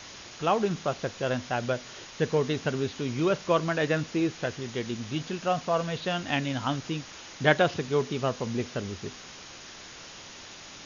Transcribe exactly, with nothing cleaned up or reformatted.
cloud infrastructure and cyber security service to U S government agencies, facilitating digital transformation and enhancing data security for public services.